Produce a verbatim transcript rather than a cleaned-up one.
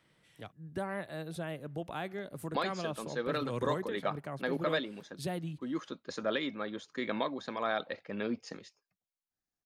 Ja. Daar uh, zei Bob Iger voor de camera's on see võrreldav brokkoliga, nagu ka välimuselt. Kui juhtute seda leidma just kõige magusamal ajal ehk enne õitsemist.